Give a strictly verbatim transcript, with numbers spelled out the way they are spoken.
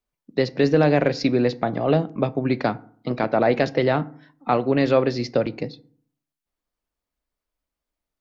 Després de la Guerra Civil espanyola va publicar, en català i castellà, algunes obres històriques.